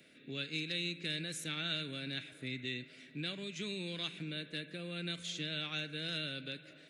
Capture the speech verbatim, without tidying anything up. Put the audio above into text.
وإليك نسعى ونحفد نرجو رحمتك ونخشى عذابك